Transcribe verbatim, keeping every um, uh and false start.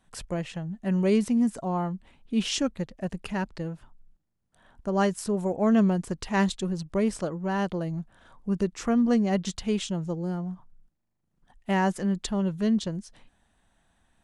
expression, and raising his arm, he shook it at the captive. The light silver ornaments attached to his bracelet rattling with the trembling agitation of the limb. As, in a tone of vengeance,